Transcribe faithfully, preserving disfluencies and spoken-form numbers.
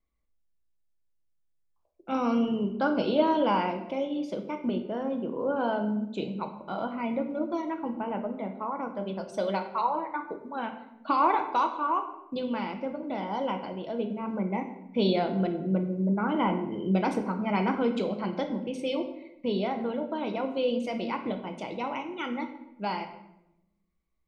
Ờm, tớ nghĩ á, là cái sự khác biệt á, giữa ờm, chuyện học ở hai đất nước á, nó không phải là vấn đề khó đâu, tại vì thật sự là khó á, nó cũng ờ, khó đó, có khó, nhưng mà cái vấn đề á, là tại vì ở Việt Nam mình á thì ờ, mình mình mình nói là mình nói sự thật nha, là nó hơi chuộng thành tích một tí xíu, thì á, đôi lúc á, là giáo viên sẽ bị áp lực là chạy giáo án nhanh á, và